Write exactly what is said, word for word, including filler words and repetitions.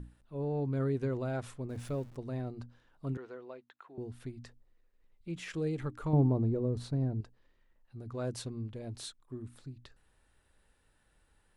Oh, merry their laugh when they felt the land under their light, cool feet. Each laid her comb on the yellow sand, and the gladsome dance grew fleet.